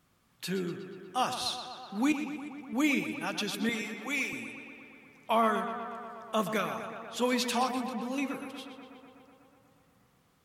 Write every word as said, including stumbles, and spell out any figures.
To us, we, we, not just me, we are of God. So he's talking to believers.